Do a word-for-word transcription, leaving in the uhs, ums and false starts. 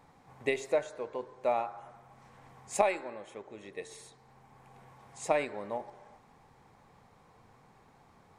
弟子たちととった最後の食事です。最後の